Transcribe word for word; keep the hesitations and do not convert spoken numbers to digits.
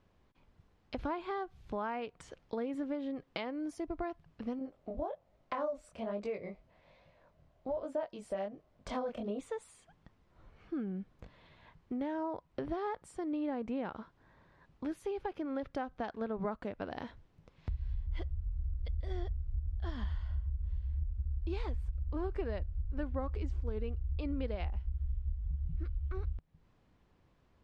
If I have flight, laser vision, and super breath, then what else can I do? What was that you said? Telekinesis? Hmm. Now, that's a neat idea. Let's see if I can lift up that little rock over there. Yes, look at it. The rock is floating in midair.